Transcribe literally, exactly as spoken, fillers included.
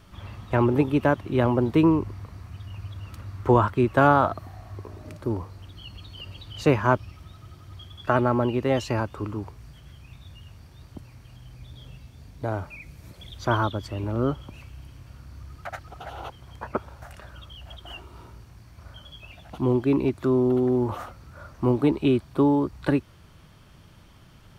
Yang penting kita, yang penting buah kita tuh sehat, tanaman kita yang sehat dulu. Nah, sahabat channel, mungkin itu mungkin itu trik